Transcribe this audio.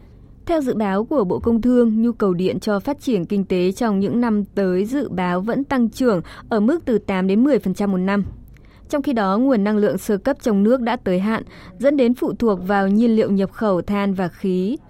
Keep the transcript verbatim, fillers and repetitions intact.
Theo dự báo của Bộ Công Thương, nhu cầu điện cho phát triển kinh tế trong những năm tới dự báo vẫn tăng trưởng ở mức từ tám đến mười phần trăm một năm. Trong khi đó, nguồn năng lượng sơ cấp trong nước đã tới hạn, dẫn đến phụ thuộc vào nhiên liệu nhập khẩu than và khí